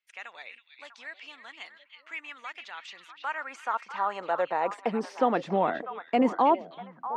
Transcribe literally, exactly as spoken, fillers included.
Getaway, like European linen, premium luggage options, buttery soft Italian leather bags, and so much more. And it's all